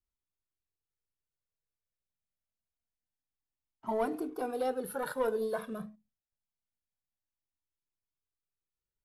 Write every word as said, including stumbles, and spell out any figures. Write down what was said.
هو انت بتعمليها بالفراخ ولا باللحمة؟